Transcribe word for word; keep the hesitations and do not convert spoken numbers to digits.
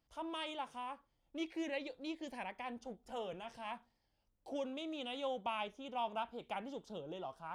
ทำไมล่ะคะนี่คือนี่คือสถานการณ์ฉุกเฉินนะคะคุณไม่มีนโยบายที่รองรับเหตุการณ์ที่ฉุกเฉินเลยเหรอคะ